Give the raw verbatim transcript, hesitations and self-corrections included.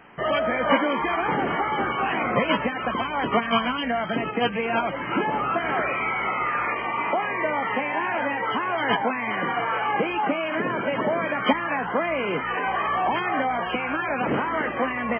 He's got the power slam on Orndorff, and it should be out. Orndorff came out of that power slam. He came out before the count of three. Orndorff came out of the power slam.